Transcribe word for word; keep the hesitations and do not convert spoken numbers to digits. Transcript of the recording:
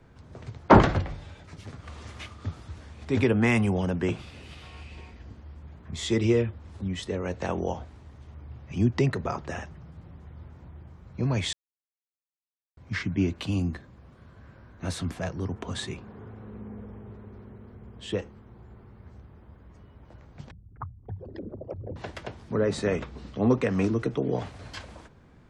Think of the man you want to be. You sit here and you stare at that wall. And you think about that. You're my son. You should be a king, not some fat little pussy. Sit. What'd I say? Don't look at me, look at the wall.